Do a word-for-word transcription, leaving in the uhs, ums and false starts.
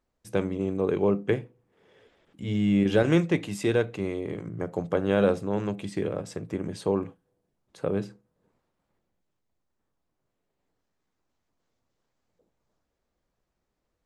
están viniendo de golpe y realmente quisiera que me acompañaras, ¿no? No quisiera sentirme solo, ¿sabes?